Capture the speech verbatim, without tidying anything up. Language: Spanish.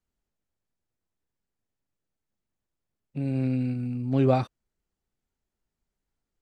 Mm, muy bajo.